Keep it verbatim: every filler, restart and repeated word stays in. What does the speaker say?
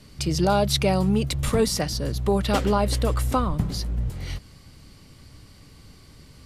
His large-scale meat processors bought up livestock farms.